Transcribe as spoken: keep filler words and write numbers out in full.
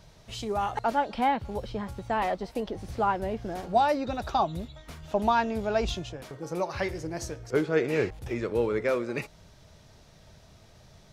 you up. I don't care for what she has to say, I just think it's a sly movement. Why are you going to come for my new relationship? There's a lot of haters in Essex. Who's hating you? He's at war with the girls, isn't he?